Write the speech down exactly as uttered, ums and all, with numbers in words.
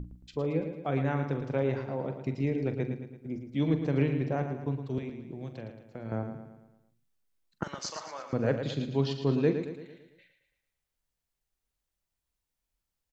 شوية، أي نعم أنت بتريح أوقات كتير، لكن يوم التمرين بتاعك بيكون طويل ومتعب. فأنا الصراحة ما ما لعبتش البوش بول ليج.